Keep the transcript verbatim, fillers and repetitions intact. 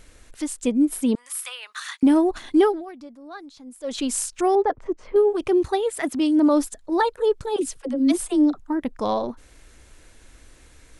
Breakfast didn't seem the same. No, no more did lunch, and so she strolled up to Two Wickham Place as being the most likely place for the missing article.